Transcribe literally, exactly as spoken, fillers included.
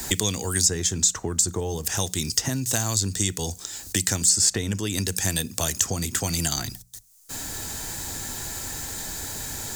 people and organizations towards the goal of helping ten thousand people become sustainably independent by twenty twenty-nine.